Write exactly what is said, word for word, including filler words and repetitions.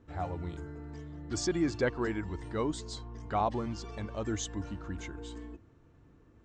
Halloween. The city is decorated with ghosts, goblins, and other spooky creatures.